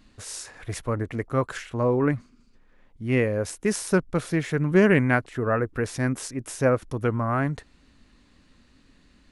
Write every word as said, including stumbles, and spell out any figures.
responded Lecoq slowly. Yes, this supposition very naturally presents itself to the mind.